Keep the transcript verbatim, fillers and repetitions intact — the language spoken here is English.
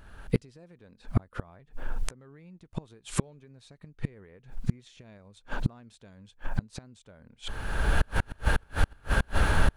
"It is evident," I cried, "the marine deposits formed in the second period, these shales, limestones, and sandstones,